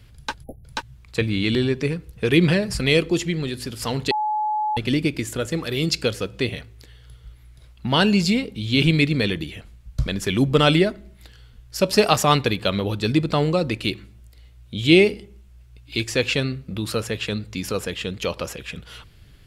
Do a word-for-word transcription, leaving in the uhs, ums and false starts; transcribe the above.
चलिए ये ले लेते हैं। रिम है, स्नेयर, कुछ भी, मुझे सिर्फ साउंड चाहिए के लिए कि किस तरह से हम अरेंज कर सकते हैं। मान लीजिए यही मेरी मेलोडी है, मैंने इसे लूप बना लिया। सबसे आसान तरीका मैं बहुत जल्दी बताऊंगा। देखिए ये एक सेक्शन, दूसरा सेक्शन, तीसरा सेक्शन, चौथा सेक्शन,